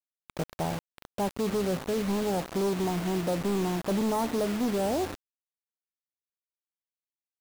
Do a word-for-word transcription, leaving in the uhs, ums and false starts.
सकता है, ताकि जो वेसल्स हैं वो क्लोज ना हो, दबे ना, कभी नॉट लग भी जाए